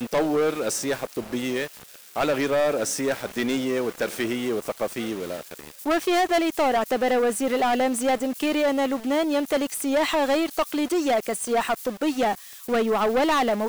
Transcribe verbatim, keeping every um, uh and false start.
نطور السياحة الطبية على غرار السياحة الدينية والترفيهية والثقافية والى آخره. وفي هذا الإطار اعتبر وزير الإعلام زياد مكيري أن لبنان يمتلك سياحة غير تقليدية كالسياحة الطبية، ويعول على موسم